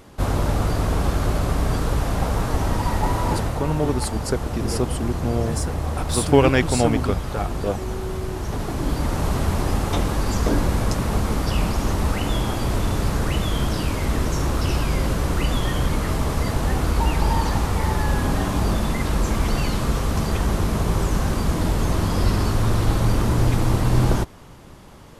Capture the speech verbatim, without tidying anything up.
Спокойно могат да се отцепят и да са абсолютно, са абсолютно затворена икономика. Да. Да.